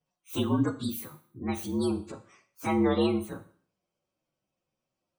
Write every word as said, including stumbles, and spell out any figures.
Segundo piso, Nacimiento, San Lorenzo.